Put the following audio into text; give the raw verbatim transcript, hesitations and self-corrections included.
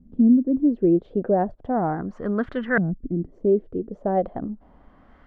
came within his reach, he grasped her arms and lifted her up into safety beside him.